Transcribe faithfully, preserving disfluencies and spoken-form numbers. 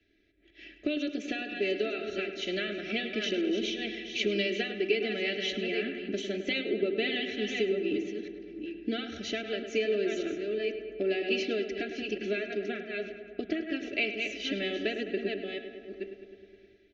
כל זאת עשה רק בידו האחת, שנעה מהר כשלוש, כשהוא נעזר בגדם היד השנייה, בסנטר ובברך לסירוגין. נוח חשב להציע לו עזרה, או להגיש לו את כף התקווה הטובה, אותה כף עץ שמערבבת בקופריים.